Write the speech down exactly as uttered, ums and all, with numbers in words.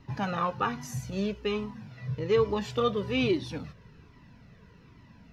no canal, participem, entendeu? Gostou do vídeo?